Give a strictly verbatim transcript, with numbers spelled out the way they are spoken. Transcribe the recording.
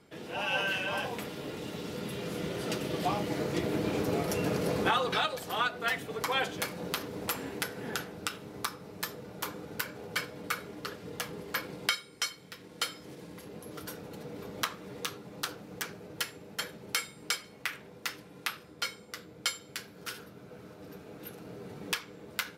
Now the metal's hot, thanks for the question.